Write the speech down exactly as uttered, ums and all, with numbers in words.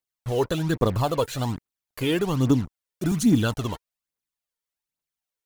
ഹോട്ടലിന്റെ പ്രഭാത ഭക്ഷണം കേടുവന്നതും രുചിയില്ലാത്തതുമാണ്.